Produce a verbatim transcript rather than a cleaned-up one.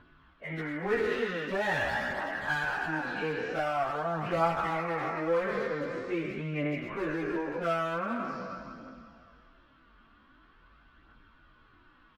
And with that, he is uh, dropping his voice and speaking in quizzical tones.